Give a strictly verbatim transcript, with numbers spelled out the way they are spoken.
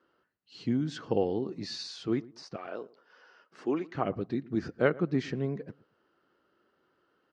Hughes Hall is suite style, fully carpeted with air conditioning and